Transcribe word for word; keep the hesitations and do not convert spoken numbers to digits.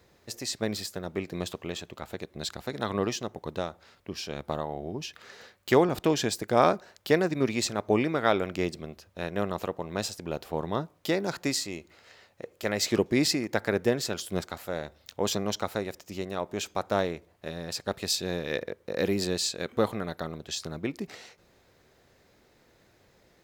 Τι σημαίνει sustainability μέσα στο πλαίσιο του καφέ και του Nescafé, και να γνωρίσουν από κοντά τους ε, παραγωγούς. Και όλο αυτό ουσιαστικά και να δημιουργήσει ένα πολύ μεγάλο engagement ε, νέων ανθρώπων μέσα στην πλατφόρμα και να χτίσει ε, και να ισχυροποιήσει τα credentials του Nescafé ως ενός καφέ για αυτή τη γενιά, ο οποίος πατάει ε, σε κάποιες ε, ε, ρίζες ε, που έχουν να κάνουν με το sustainability.